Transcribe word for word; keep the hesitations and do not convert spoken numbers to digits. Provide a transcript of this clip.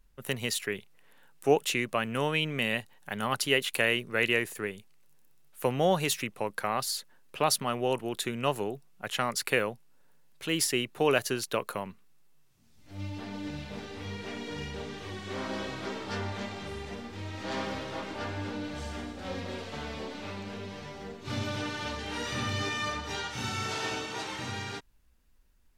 Within History, brought to you by Noreen Mir and R T H K Radio three. For more history podcasts, plus my World War Two novel, A Chance Kill, please see paul letters dot com.